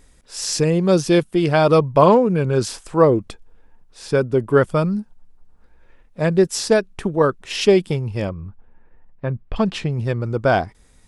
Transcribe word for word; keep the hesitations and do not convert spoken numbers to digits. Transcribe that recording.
"Same as if he had a bone in his throat," said the Gryphon. And it set to work shaking him and punching him in the back.